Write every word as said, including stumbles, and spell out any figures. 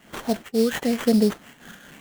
Hat wo stechen dich?